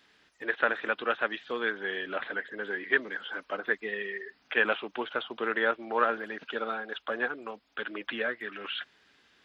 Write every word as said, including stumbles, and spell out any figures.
en esta legislatura se ha visto desde las elecciones de diciembre. O sea, parece que, que la supuesta superioridad moral de la izquierda en España no permitía que los